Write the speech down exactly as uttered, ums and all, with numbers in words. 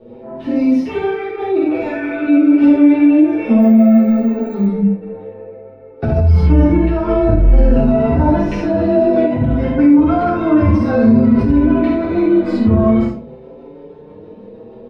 Please carry me, carry me, carry me home. I've spent all the love I said. We were always a losing case, lost.